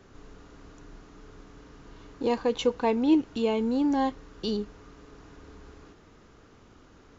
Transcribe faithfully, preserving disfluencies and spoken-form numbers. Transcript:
я хочу камиль и амина и